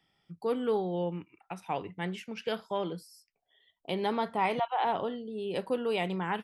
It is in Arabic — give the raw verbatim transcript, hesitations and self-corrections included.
كله أصحابي، ما عنديش مشكلة خالص، إنما تعالَ بقى قُل لي كله يعني معارفي